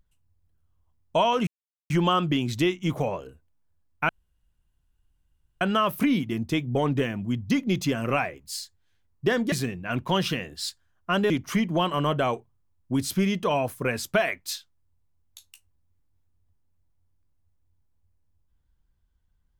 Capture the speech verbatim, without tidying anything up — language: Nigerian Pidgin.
All human beings, they equal. And, and now free, then take bond them with dignity and rights. Them reason and conscience, and they treat one another with spirit of respect.